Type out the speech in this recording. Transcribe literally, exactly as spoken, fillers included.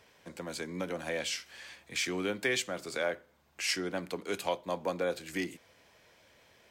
Szerintem ez egy nagyon helyes és jó döntés, mert az első, nem tudom, öt-hat napban, de lehet, hogy végig